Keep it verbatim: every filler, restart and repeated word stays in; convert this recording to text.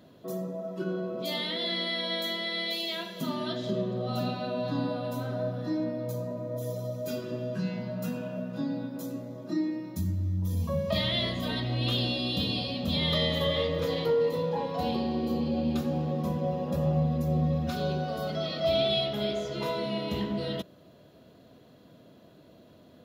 Viens, approche-toi. Viens à nuit, viens t'écouter. Il connaît les blessures que